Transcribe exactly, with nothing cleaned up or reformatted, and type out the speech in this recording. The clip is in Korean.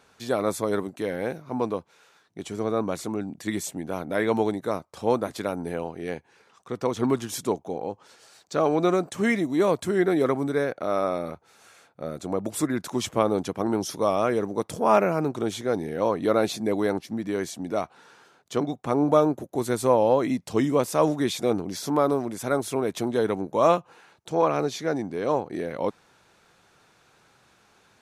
지지 않아서 여러분께 한 번 더 죄송하다는 말씀을 드리겠습니다. 나이가 먹으니까 더 낫질 않네요. 예. 그렇다고 젊어질 수도 없고. 자, 오늘은 토요일이고요. 토요일은 여러분들의 아, 아, 정말 목소리를 듣고 싶어하는 저 박명수가 여러분과 통화를 하는 그런 시간이에요. 열한 시 내 고향 준비되어 있습니다. 전국 방방 곳곳에서 이 더위와 싸우고 계시는 우리 수많은 우리 사랑스러운 애청자 여러분과 통화를 하는 시간인데요. 예. 어,